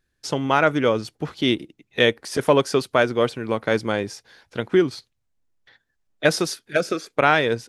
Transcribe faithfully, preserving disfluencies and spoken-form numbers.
são maravilhosos. Porque é, que você falou que seus pais gostam de locais mais tranquilos. Essas, essas praias,